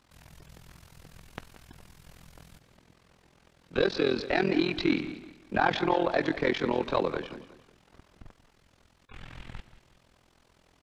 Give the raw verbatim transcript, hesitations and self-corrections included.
This is N E T, National Educational Television.